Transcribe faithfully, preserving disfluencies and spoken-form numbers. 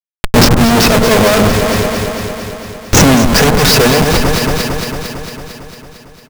Aprovado. Sim, cem por cento.